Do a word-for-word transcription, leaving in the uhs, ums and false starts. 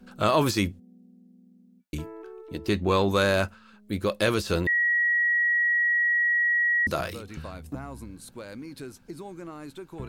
Uh, obviously, it did well there. We got Everton. Day. thirty-five thousand square meters is organized according